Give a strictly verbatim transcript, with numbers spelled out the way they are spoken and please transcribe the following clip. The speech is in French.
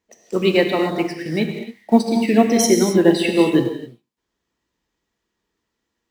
obligatoirement exprimé, constitue l'antécédent de la subordonnée.